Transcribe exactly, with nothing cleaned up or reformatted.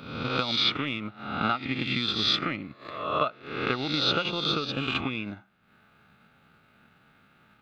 film Scream, not to be confused with Scream. But there will be special episodes in between